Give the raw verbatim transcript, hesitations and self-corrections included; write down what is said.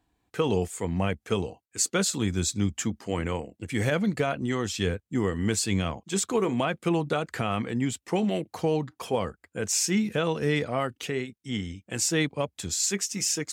pillow from MyPillow, especially this new two point oh. If you haven't gotten yours yet, you are missing out. Just go to my pillow dot com and use promo code Clark, that's C L A R K E, and save up to sixty-six